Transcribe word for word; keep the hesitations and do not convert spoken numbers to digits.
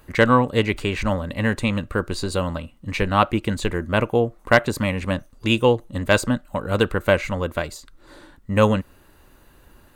general educational and entertainment purposes only, and should not be considered medical, practice management, legal, investment, or other professional advice. No one